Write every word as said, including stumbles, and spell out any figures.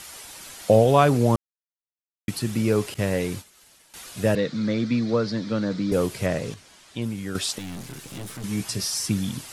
all I want to be okay, that it maybe wasn't going to be okay in your standard, and for you to see